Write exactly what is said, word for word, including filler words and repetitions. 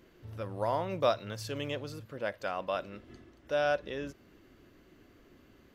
the wrong button, assuming it was the projectile button. That is